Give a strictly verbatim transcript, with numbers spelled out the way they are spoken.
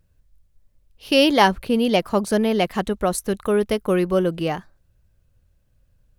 সেই লাভখিনি লেখকজনে লেখাটো প্ৰস্তুত কৰোঁতে কৰিবলগীয়া